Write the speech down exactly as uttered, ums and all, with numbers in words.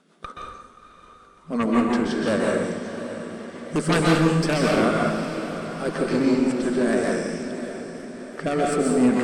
on a winter's day. If I didn't tell her, I could leave today. California